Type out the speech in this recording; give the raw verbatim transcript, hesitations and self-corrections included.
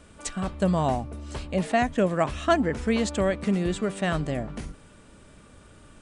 topped them all. In fact, over a hundred prehistoric canoes were found there.